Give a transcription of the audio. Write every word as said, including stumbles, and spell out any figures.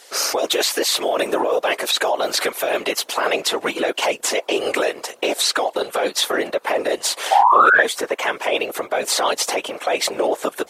Well, just this morning, the Royal Bank of Scotland's confirmed it's planning to relocate to England if Scotland votes for independence. Well, with most of the campaigning from both sides taking place north of the